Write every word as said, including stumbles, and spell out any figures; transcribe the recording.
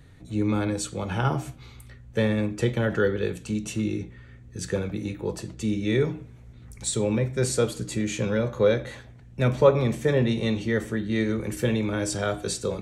u minus one half. Then taking our derivative, dt is going to be equal to du. So we'll make this substitution real quick. Now plugging infinity in here for u, infinity minus half is still